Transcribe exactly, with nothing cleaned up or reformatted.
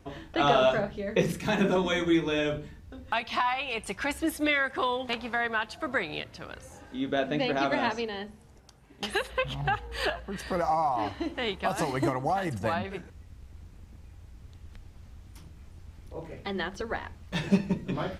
The GoPro uh, here. It's kind of the way we live. Okay, it's a Christmas miracle. Thank you very much for bringing it to us. You bet. Thanks Thank for having us. Thank you for us. having us. oh, let's put it. Oh, there you go. I thought we got a wave then. Waving. Okay. And that's a wrap.